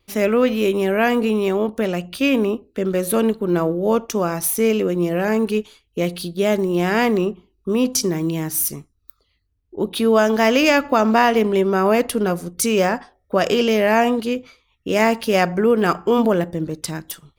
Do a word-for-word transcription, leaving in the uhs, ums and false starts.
Theluji yenye rangi nyeupe, lakini pembezoni kuna uoto wa asili wenye rangi ya kijani, yaani miti na nyasi. Ukiuangalia kwa mbali, mlima wetu unavutia kwa ile rangi yake ya bluu na umbo la pembe tatu.